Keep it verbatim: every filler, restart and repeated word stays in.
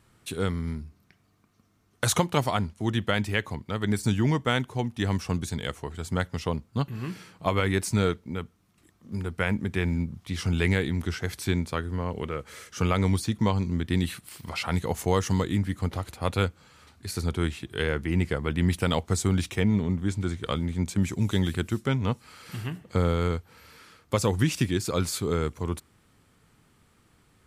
Ich, ähm, es kommt drauf an, wo die Band herkommt. Ne? Wenn jetzt eine junge Band kommt, die haben schon ein bisschen Ehrfurcht, das merkt man schon. Ne? Mhm. Aber jetzt eine, eine, eine Band, mit denen die schon länger im Geschäft sind, sage ich mal, oder schon lange Musik machen, mit denen ich wahrscheinlich auch vorher schon mal irgendwie Kontakt hatte, ist das natürlich eher weniger, weil die mich dann auch persönlich kennen und wissen, dass ich eigentlich ein ziemlich umgänglicher Typ bin. Ne? Mhm. Äh, was auch wichtig ist als äh, Produzent.